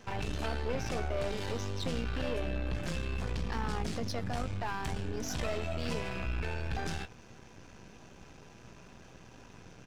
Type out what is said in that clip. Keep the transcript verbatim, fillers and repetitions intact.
Time of this hotel is three p m and the checkout time is twelve p m